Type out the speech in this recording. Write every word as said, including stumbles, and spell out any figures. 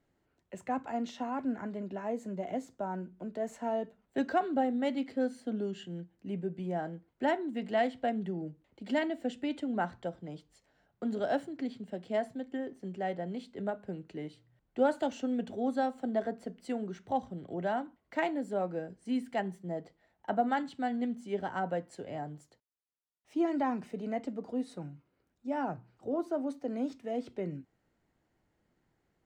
Es gab einen Schaden an den Gleisen der S-Bahn und deshalb... Willkommen bei Medical Solution, liebe Bian. Bleiben wir gleich beim Du. Die kleine Verspätung macht doch nichts. Unsere öffentlichen Verkehrsmittel sind leider nicht immer pünktlich. Du hast doch schon mit Rosa von der Rezeption gesprochen, oder? Keine Sorge, sie ist ganz nett, aber manchmal nimmt sie ihre Arbeit zu ernst. Vielen Dank für die nette Begrüßung. Ja, Rosa wusste nicht, wer ich bin.